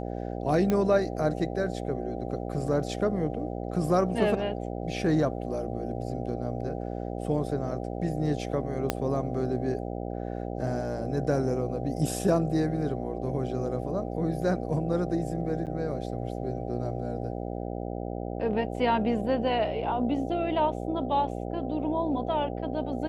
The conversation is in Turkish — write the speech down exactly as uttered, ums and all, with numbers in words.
Aynı olay erkekler çıkabiliyordu. ka- Kızlar çıkamıyordu. Kızlar bu sefer Evet. bir şey yaptılar böyle bizim dönemde. Son sene artık biz niye çıkamıyoruz falan böyle bir eee, ne derler ona, bir isyan diyebilirim orada hocalara falan. O yüzden onlara da izin verilmeye başlamıştı benim dönemlerde. Evet ya bizde de ya bizde öyle aslında baskı durum olmadı. Arkada